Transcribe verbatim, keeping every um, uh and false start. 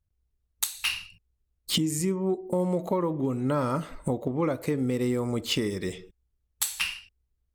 Kizibu omukolo gwonna okubulako emmere y'omuceere.